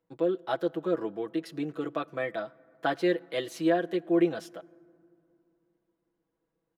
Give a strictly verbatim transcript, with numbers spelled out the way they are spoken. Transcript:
Example आतां तुका robotics बीन करपाक मेळटा, ताचेर एल सी आर तें कोडिंग आसता.